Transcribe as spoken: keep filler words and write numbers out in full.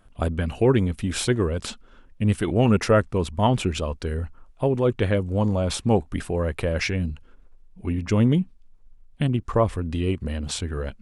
I've been hoarding a few cigarettes, and if it won't attract those bouncers out there, I would like to have one last smoke before I cash in. Will you join me?" And he proffered the ape man a cigarette.